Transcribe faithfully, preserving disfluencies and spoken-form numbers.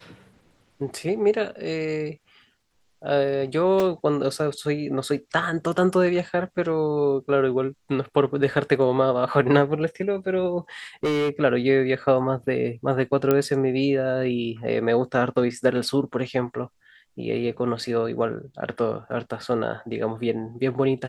Sí, mira, eh, eh, yo cuando, o sea, soy, no soy tanto, tanto de viajar, pero claro, igual no es por dejarte como más abajo ni nada por el estilo, pero eh, claro, yo he viajado más de, más de cuatro veces en mi vida y eh, me gusta harto visitar el sur, por ejemplo, y ahí he conocido igual harto, hartas zonas, digamos, bien, bien bonitas.